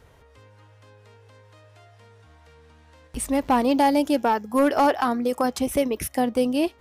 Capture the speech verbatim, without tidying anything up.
इसमें पानी डालने के बाद गुड़ और आंवले को अच्छे से मिक्स कर देंगे।